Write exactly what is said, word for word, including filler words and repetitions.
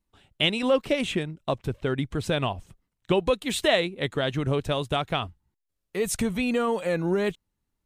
Any location up to thirty percent off. Go book your stay at graduate hotels dot com. It's Covino and Rich.